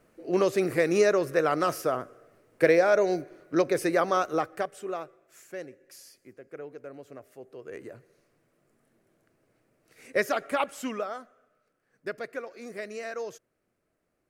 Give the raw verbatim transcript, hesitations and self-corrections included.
unos ingenieros de la NASA crearon lo que se llama la cápsula Fénix. Y te creo que tenemos una foto de ella. Esa cápsula, después que los ingenieros